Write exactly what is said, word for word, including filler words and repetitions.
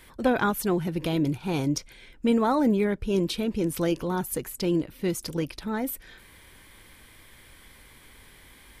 although Arsenal have a game in hand. Meanwhile, in European Champions League last sixteen first leg ties,